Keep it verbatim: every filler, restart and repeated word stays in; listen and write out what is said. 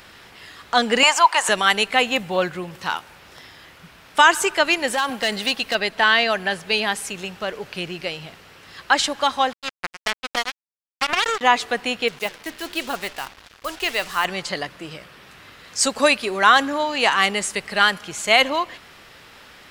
अंग्रेजों के ज़माने का ये बॉल रूम था। फारसी कवि निज़ाम गंजवी की कविताएं और नज़में यहाँ सीलिंग पर उकेरी गई हैं। अशोका हॉल की हमारे राष्ट्रपति के व्यक्तित्व की भव्यता उनके व्यवहार में झलकती है। सुखोई की उड़ान हो या आई एन एस विक्रांत की सैर हो,